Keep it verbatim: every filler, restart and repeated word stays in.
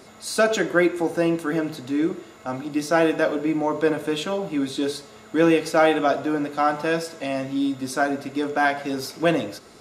such a grateful thing for him to do. Um, he decided that would be more beneficial. He was just really excited about doing the contest, and he decided to give back his winnings.